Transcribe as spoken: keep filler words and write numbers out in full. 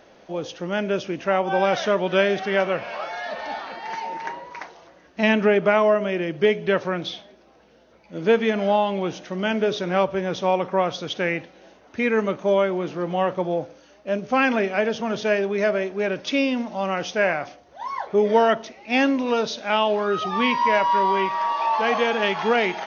was tremendous. We traveled the last several days together. Andre Bauer made a big difference. Vivian Wong was tremendous in helping us all across the state. Peter McCoy was remarkable. And finally, I just want to say that we have a we had a team on our staff who worked endless hours week after week. They did a great